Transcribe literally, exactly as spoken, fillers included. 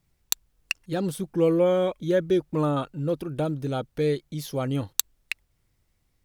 Yam suk lolo yebe kpla Notre Dame de la Paix i suanio.